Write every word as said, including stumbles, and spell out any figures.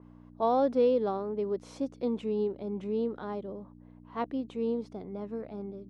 All day long they would sit and dream and dream idle, happy dreams that never ended.